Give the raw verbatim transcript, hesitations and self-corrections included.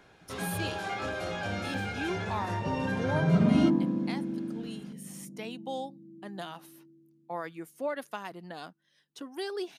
to see if you are morally and ethically stable enough, or you're fortified enough to really